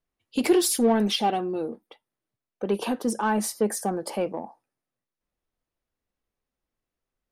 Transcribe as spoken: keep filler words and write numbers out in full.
He could have sworn the shadow moved, but he kept his eyes fixed on the table.